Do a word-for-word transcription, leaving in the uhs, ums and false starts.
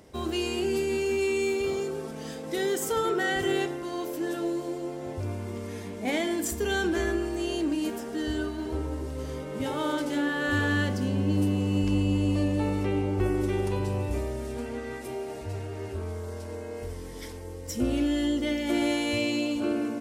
Till